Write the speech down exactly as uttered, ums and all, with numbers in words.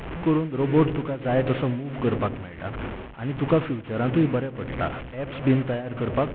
करून रोबोट तुका जाय तसो मूव करपाक मेळटा आनी तुका फ्युचरांतूय बरें पडटा एप्स बीन तयार करपाक